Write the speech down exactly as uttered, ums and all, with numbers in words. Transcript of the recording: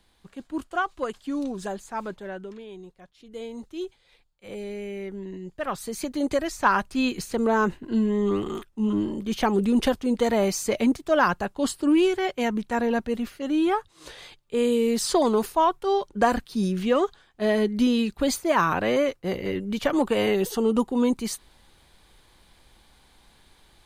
che purtroppo è chiusa il sabato e la domenica, accidenti. Eh, però se siete interessati, sembra mm, mm, diciamo di un certo interesse. È intitolata Costruire e abitare la periferia e sono foto d'archivio eh, di queste aree, eh, diciamo che sono documenti